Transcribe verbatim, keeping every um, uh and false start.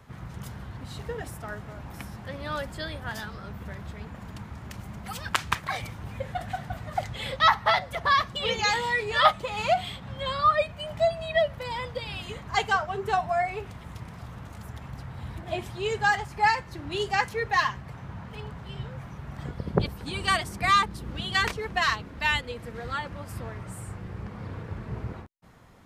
We should go to Starbucks. I know, it's really hot out. I'm looking for a drink. Wait, are you okay? No, I think I need a band-aid. I got one, don't worry. If you got a scratch, we got your back. Thank you. If you got a scratch, we got your back. Band-Aid's a reliable source.